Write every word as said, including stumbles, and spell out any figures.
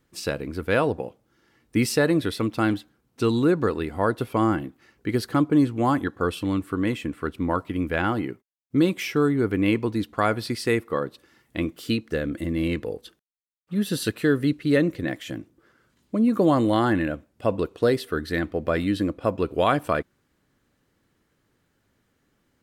settings available. These settings are sometimes deliberately hard to find because companies want your personal information for its marketing value. Make sure you have enabled these privacy safeguards and keep them enabled. Use a secure V P N connection. When you go online in a public place, for example, by using a public Wi-Fi,